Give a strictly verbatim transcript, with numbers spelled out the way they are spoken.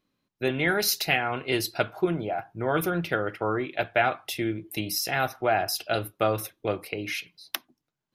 The nearest town is Papunya, Northern Territory, about to the southwest of both locations.